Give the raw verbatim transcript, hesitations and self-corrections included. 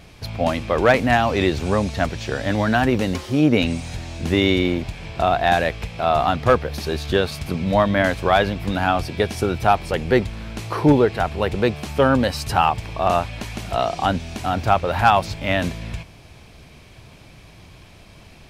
this point, but right now it is room temperature, and we're not even heating the uh, attic uh, on purpose. It's just warm air. It's rising from the house. It gets to the top. It's like a big cooler top, like a big thermos top uh, uh, on on top of the house, and